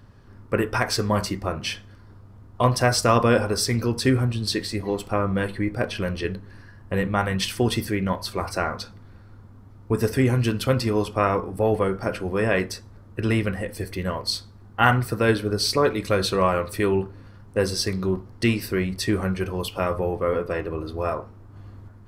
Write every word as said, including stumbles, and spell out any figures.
but it packs a mighty punch. Ontas Starboat had a single two hundred sixty horsepower Mercury petrol engine, and it managed forty-three knots flat out. With the three hundred twenty horsepower Volvo petrol V eight, it'll even hit fifty knots. And for those with a slightly closer eye on fuel, there's a single D three two hundred horsepower Volvo available as well.